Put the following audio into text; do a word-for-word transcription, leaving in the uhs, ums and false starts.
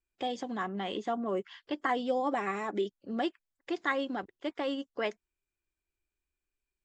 cây xong nằm này, xong rồi cái tay vô á bà, bị mấy cái tay mà cái cây quẹt